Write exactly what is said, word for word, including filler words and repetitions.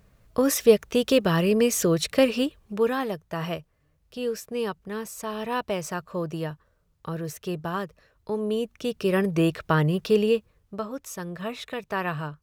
उस व्यक्ति के बारे में सोचकर ही बुरा लगता है कि उसने अपना सारा पैसा खो दिया और उसके बाद उम्मीद की किरण देख पाने के लिए बहुत संघर्ष करता रहा।